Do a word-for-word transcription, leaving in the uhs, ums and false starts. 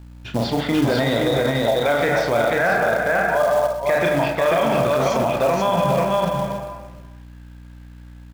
مش مصروف فيه ميزانيه جرافيكس ولا كده، كاتب محترم، قصه محترمه